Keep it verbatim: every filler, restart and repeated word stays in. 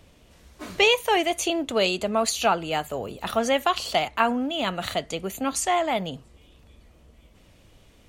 Beth oeddet ti'n dweud am Awstralia ddoe, achos efallai awn ni am ychydig wythnosau eleni?